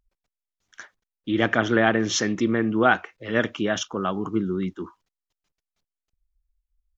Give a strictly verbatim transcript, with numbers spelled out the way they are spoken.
Irakaslearen sentimenduak ederki asko laburbildu ditu.